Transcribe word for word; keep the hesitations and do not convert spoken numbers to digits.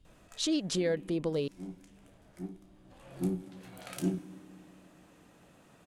She jeered feebly.